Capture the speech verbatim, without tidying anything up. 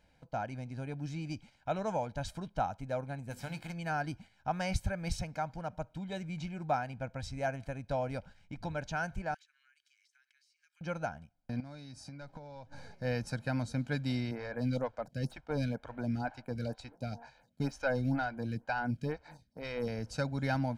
I venditori abusivi, a loro volta sfruttati da organizzazioni criminali. A Mestre è messa in campo una pattuglia di vigili urbani per presidiare il territorio. I commercianti lanciano una richiesta anche al sindaco Giordani. Noi il sindaco eh, cerchiamo sempre di renderlo partecipe delle problematiche della città. Questa è una delle tante e ci auguriamo